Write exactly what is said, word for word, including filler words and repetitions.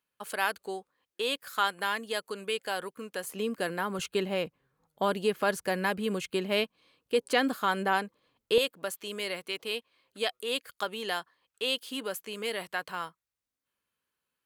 افراد کو ایک خاندان یا کنبے کا رکن تسلیم کرنا مشکل ہے اور یہ فرض کرنا بھی مشکل ہے کہ چند خاندان ایک بستی میں رہتے تھے یا ایک قبیلہ ایک ہی بستی میں رہتا تھا۔